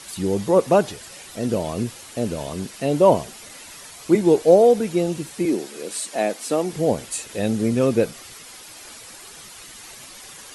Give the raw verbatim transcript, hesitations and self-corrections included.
It's your budget, and on and on and on. We will all begin to feel this at some point, and we know that